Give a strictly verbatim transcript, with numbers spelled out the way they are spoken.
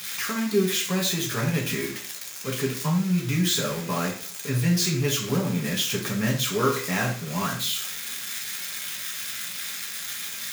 trying to express his gratitude, but could only do so by evincing his willingness to commence work at once.